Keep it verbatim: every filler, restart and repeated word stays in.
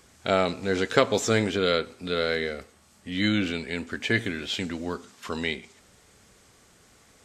Um, there's a couple things that I, that I uh, use in, in particular that seem to work for me.